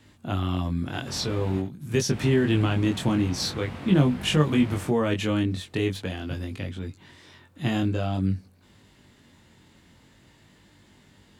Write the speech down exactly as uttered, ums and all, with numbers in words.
Um, so this appeared in my mid-twenties, like, you know, shortly before I joined Dave's band, I think, actually. And um,